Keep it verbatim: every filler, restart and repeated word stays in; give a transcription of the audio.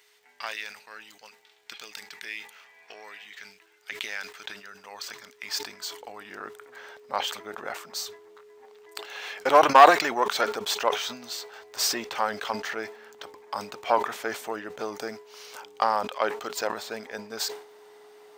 that is where you want the building to be, or you can again put in your northing and eastings or your National Grid reference. It automatically works out the obstructions, the sea, town, country and topography for your building, and outputs everything in this